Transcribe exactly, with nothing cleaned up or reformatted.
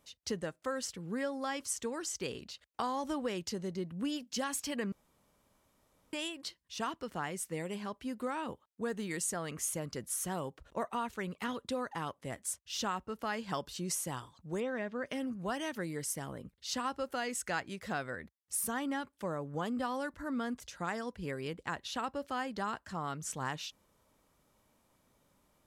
to the first real-life store stage, all the way to the did we just hit a stage? Shopify's there to help you grow. Whether you're selling scented soap or offering outdoor outfits, Shopify helps you sell. Wherever and whatever you're selling, Shopify's got you covered. Sign up for a one dollar per month trial period at shopify.com slash